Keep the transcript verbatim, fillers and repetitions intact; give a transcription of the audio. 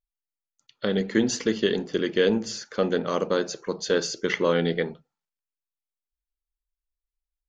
Eine künstliche Intelligenz kann den Arbeitsprozess beschleunigen.